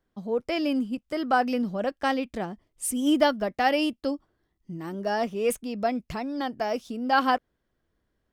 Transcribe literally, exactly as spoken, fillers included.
ಹೋಟಲಿನ್ ಹಿತ್ತಲ್ ಬಾಗ್ಲಿಂದ್ ಹೊರಗ್ ಕಾಲಿಟ್ರ ಸೀದಾ ಗಟಾರೇ ಇತ್ತು, ನಂಗ ಹೇಸ್ಗಿ ಬಂದ್ ಠಣ್ಣಂತ ಹಿಂದ ಹಾರ್ಬಿಡ್ತು.